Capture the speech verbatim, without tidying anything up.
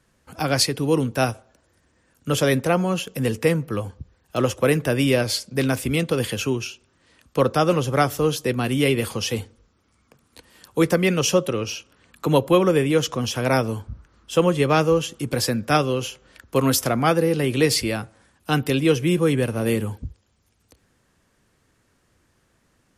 hágase tu voluntad. Nos adentramos en el templo a los cuarenta días del nacimiento de Jesús, portado en los brazos de María y de José. Hoy también nosotros, como pueblo de Dios consagrado, somos llevados y presentados por nuestra Madre la Iglesia ante el Dios vivo y verdadero.